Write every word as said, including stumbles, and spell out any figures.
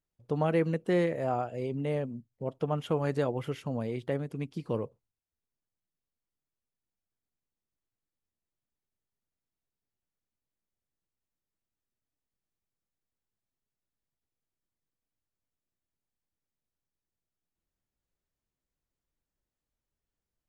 তোমার এমনিতে আহ, এমনি বর্তমান সময়ে যে অবসর সময় এই টাইমে তুমি কি করো?